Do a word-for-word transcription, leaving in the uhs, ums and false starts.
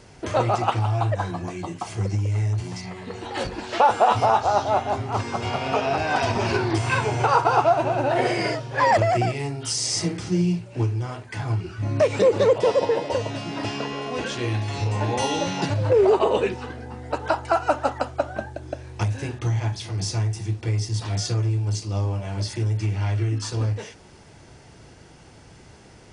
Prayed to God and I waited for the end. But the end simply would not come. Which end, Paul? I think perhaps from a scientific basis my sodium was low and I was feeling dehydrated, so I